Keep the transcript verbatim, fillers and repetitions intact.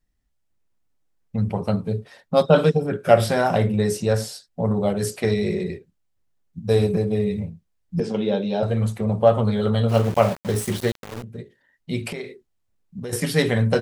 Muy importante. No, tal vez acercarse a iglesias o lugares que de, de, de, de solidaridad en los que uno pueda conseguir al menos algo para vestirse diferente y que vestirse diferente